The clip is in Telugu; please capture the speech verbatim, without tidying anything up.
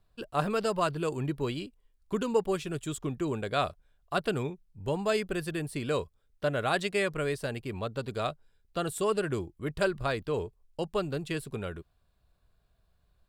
అహ్మదాబాద్లో ఉండిపోయి కుటుంబ పోషణ చూస్కుంటూ ఉండగా, అతను బొంబాయి ప్రెసిడెన్సీలో తన రాజకీయ ప్రవేశానికి మద్దతుగా తన సోదరుడు విఠల్ భాయ్తో ఒప్పందం చేసుకున్నాడు.